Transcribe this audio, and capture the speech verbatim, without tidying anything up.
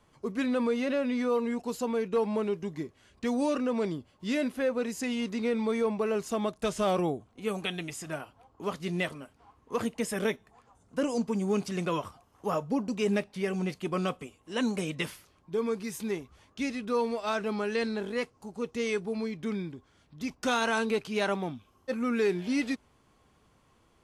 ubbil na ma yeneen yoon yu ko samay doom mën a dugge te wóor na ma ni yéen feebari sëy yi di ngeen ma yombalal sama tasaaroo. yow Nganda Missida wax ji neex na waxi kese rek dara ump ñu woon ci li nga wax. waaw boo duggee nag ci yaramu nit ki ba noppi lan ngay def. dama gis ne kii di doomu aadama lenn rek ku ko téye ba muy dund di kaaraange ki yaramam. lu leen lii di